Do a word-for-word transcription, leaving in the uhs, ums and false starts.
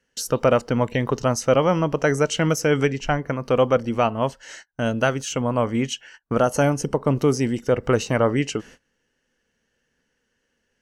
stopera w tym okienku transferowym, no bo tak zaczniemy sobie wyliczankę, no to Robert Iwanow, Dawid Szymonowicz, wracający po kontuzji Wiktor Pleśnierowicz,